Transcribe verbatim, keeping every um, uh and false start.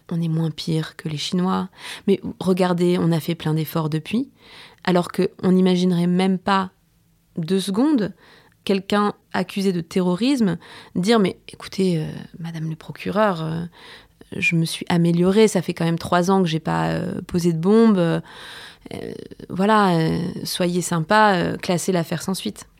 on est moins pire que les Chinois. Mais regardez, on a fait plein d'efforts depuis, alors qu'on n'imaginerait même pas deux secondes quelqu'un accusé de terrorisme dire « Mais écoutez, euh, madame le procureur, euh, je me suis améliorée, ça fait quand même trois ans que j'ai pas euh, posé de bombe. Euh, voilà, euh, soyez sympa, euh, classez l'affaire sans suite. »